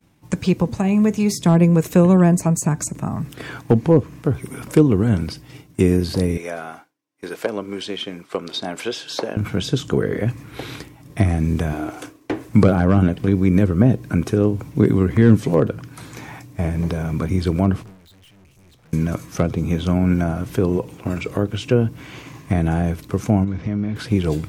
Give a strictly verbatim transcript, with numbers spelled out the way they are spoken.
the people playing with you, starting with Phil Lorenz on saxophone? Well, Phil Lorenz is a uh, is a fellow musician from the San Francisco, San Francisco area, and uh, but ironically, we never met until we were here in Florida. And uh, but he's a wonderful musician. He's been uh, fronting his own uh, Phil Lorenz Orchestra, and I've performed with him. He's a